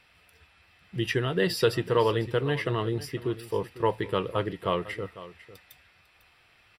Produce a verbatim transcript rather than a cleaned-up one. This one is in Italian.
Vicino ad essa si trova l'International Institute for Tropical Agriculture.